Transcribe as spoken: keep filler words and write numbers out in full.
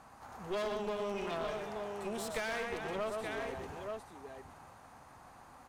well-known uh, Blue Sky. What else? What else do you got?